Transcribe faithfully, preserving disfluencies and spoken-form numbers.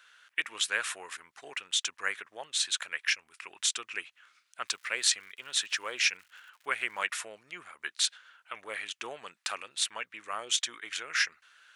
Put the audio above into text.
It was therefore of importance to break at once his connection with Lord Studley, and to place him in a situation where he might form new habits, and where his dormant talents might be roused to exertion.